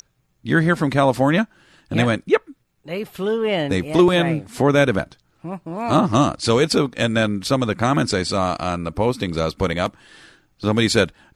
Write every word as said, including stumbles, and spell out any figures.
You're here from California? And yep. they went, yep. They flew in. They yeah, flew in right. for that event. Uh-huh. uh-huh. So it's a, and then some of the comments I saw on the postings I was putting up, somebody said,